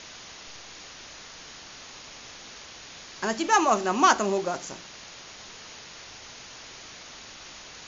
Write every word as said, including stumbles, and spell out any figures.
а на тебя можно матом ругаться.